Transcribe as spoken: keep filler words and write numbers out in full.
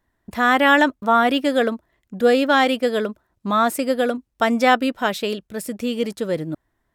ധാരാളം വാരികകളും ദ്വൈവാരികകളും മാസികകളും പഞ്ചാബി ഭാഷയിൽ പ്രസിദ്ധീകരിച്ചുവരുന്നു.